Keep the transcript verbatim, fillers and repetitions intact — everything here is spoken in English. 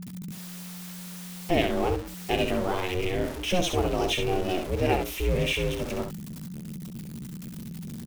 Hey everyone, Editor Ryan here. Just wanted to let you know that we did have a few issues with the